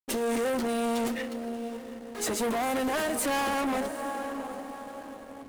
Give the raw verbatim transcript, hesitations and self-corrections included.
Do you mean? Said you ran out of time with